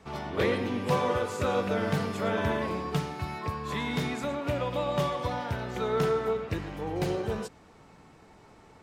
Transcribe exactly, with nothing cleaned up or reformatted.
Waiting for a southern train. She's a little more wiser, a bit more than